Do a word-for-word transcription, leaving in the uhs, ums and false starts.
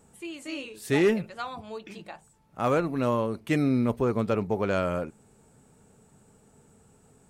Sí, sí, ¿Sí? Empezamos muy chicas. A ver, no, ¿quién nos puede contar un poco la...